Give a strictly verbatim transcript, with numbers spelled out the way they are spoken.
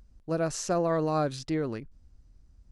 Let us sell our lives dearly.